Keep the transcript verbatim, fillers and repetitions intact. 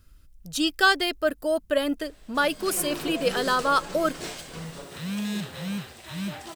Zika दे प्रकोप परैंत्त microcephaly दे अलावा होर